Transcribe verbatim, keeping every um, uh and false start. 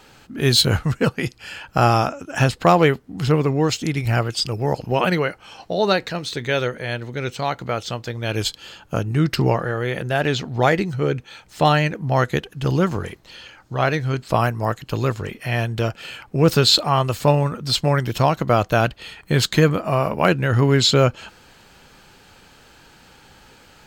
is uh, really uh, has probably some of the worst eating habits in the world. Well, anyway, all that comes together, and we're going to talk about something that is uh, new to our area, and that is Riding Hood Fine Market Delivery. Riding Hood Fine Market Delivery. And uh, with us on the phone this morning to talk about that is Kim uh, Widener, who is... Uh,